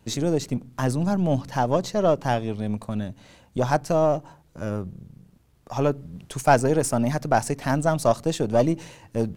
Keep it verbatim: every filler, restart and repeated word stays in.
رو داشتیم. از اون ور محتوا چرا تغییر نمیکنه؟ یا حتی حالا تو فضای رسانه‌ای حتی بحثای طنز هم ساخته شد، ولی